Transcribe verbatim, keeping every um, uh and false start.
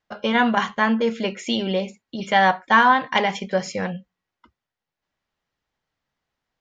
eran bastante flexibles y se adaptaban a la situación.